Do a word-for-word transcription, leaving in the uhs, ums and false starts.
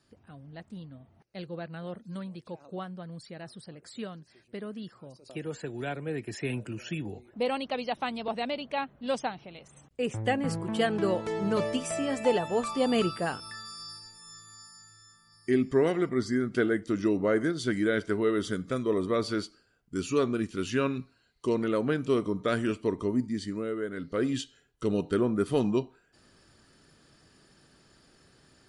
a un latino. El gobernador no indicó cuándo anunciará su selección, pero dijo: quiero asegurarme de que sea inclusivo. Verónica Villafañe, Voz de América, Los Ángeles. Están escuchando Noticias de la Voz de América. El probable presidente electo Joe Biden seguirá este jueves sentando las bases de su administración con el aumento de contagios por covid diecinueve en el país como telón de fondo.